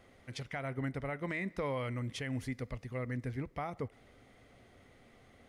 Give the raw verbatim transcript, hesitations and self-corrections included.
cercare argomento per argomento, non c'è un sito particolarmente sviluppato.